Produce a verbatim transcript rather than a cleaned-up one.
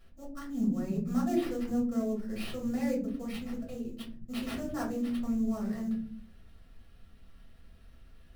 Well, anyway, Mother says no girl of hers shall marry before she's of age, and she says that means twenty-one, and